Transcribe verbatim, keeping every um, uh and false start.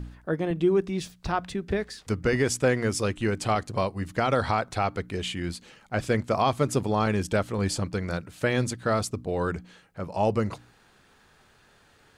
are going to do with these top two picks? The biggest thing is, like you had talked about, we've got our hot topic issues. I think the offensive line is definitely something that fans across the board have all been